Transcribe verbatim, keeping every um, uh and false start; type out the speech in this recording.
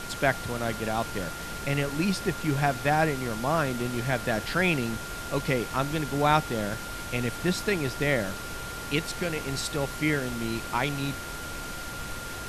expect when I get out there. And at least if you have that in your mind and you have that training, okay, I'm going to go out there, and if this thing is there, it's going to instill fear in me. I need